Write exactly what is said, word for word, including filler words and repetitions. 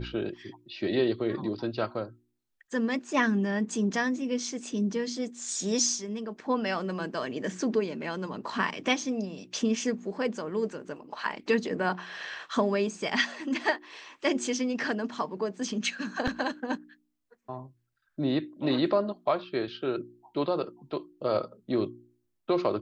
就是血液也会流程加快。怎么讲呢？紧张这个事情，就是其实那个坡没有那么陡，你的速度也没有那么快，但是你平时不会走路走这么快，就觉得很危险。但但其实你可能跑不过自行车。啊，你你一般的滑雪是多大的多呃有多少的